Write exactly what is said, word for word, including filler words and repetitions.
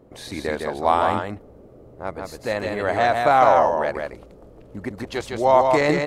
See, there's a line. I've been standing here a half hour already. You can just walk in,